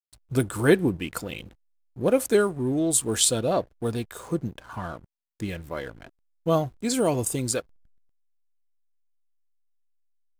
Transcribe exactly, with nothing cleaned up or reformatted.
The grid would be clean. What if their rules were set up where they couldn't harm the environment? Well, these are all the things that